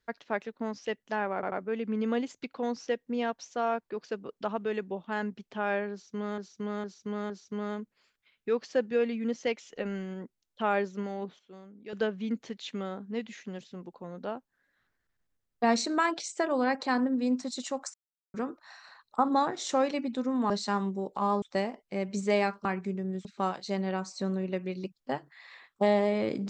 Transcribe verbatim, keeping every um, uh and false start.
farklı farklı konseptler var. Böyle minimalist bir konsept mi yapsak yoksa bu- daha böyle bohem bir tarz mı mı mı mı yoksa böyle unisex em, tarz mı olsun ya da vintage mı? Ne düşünürsün bu konuda? Yani şimdi ben kişisel olarak kendim vintage'ı çok seviyorum. Ama şöyle bir durum var yaşan bu Ağustos'ta e, bize yaklar günümüz fa jenerasyonuyla birlikte.